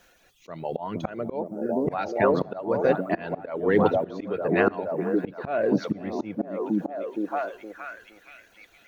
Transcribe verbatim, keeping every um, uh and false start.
from a long time ago. The last council dealt with it, and uh, we're able to proceed with it now because we received